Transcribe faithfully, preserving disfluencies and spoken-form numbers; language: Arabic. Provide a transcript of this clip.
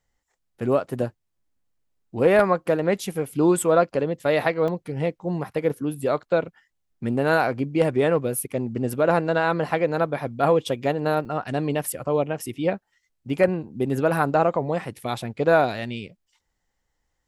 في الوقت ده، وهي ما اتكلمتش في فلوس ولا اتكلمت في اي حاجه، وهي ممكن هي تكون محتاجه الفلوس دي اكتر من ان انا اجيب بيها بيانو، بس كان بالنسبه لها ان انا اعمل حاجه ان انا بحبها وتشجعني ان انا انمي نفسي اطور نفسي فيها. دي كان بالنسبه لها عندها رقم واحد، فعشان كده يعني